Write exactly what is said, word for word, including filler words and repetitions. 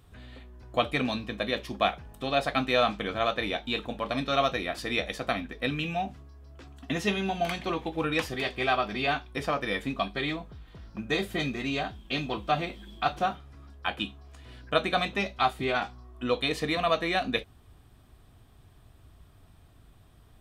cualquier modo intentaría chupar toda esa cantidad de amperios de la batería y el comportamiento de la batería sería exactamente el mismo, en ese mismo momento lo que ocurriría sería que la batería, esa batería de cinco amperios, descendería en voltaje hasta aquí, prácticamente hacia lo que sería una batería de